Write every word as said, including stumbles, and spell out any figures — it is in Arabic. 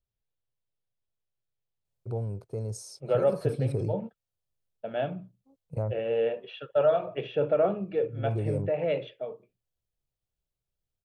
بونج، تنس، الحاجات جربت الخفيفة البينج دي. بونج؟ تمام. يعني آه، الشطرنج الشطرنج ما بونج جامد. فهمتهاش قوي.